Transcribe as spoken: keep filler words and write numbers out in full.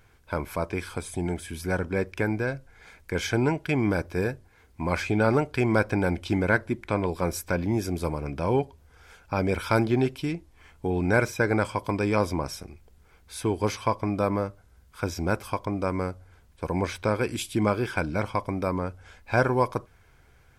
Һәм Фатих Хөснинең сүзләре белән әйткәндә, кешенең кыйммәте машинаның кыйммәтеннән кимрәк дип танылган сталинизм заманында ук, Амирхан Еники ул нәрсә генә хакында язмасын, сугыш хакындамы, хезмәт хакындамы, тормыштагы иҗтимагый хәлләр хакындамы, һәр вакыт